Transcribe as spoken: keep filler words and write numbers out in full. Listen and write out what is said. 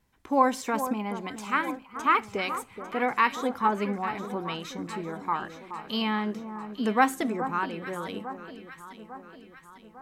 poor stress management ta- tactics that are actually causing more inflammation to your heart and the rest of your body, really.